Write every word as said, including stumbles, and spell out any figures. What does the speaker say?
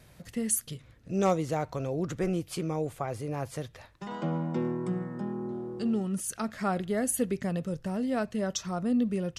Akterski. Novi zakon o udžbenicima u fazi nacrta. Nuns Akharja, Srbikane portalja, te Ačhaven bila